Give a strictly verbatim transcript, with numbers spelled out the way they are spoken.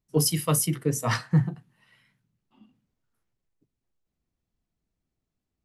Aussi facile que ça.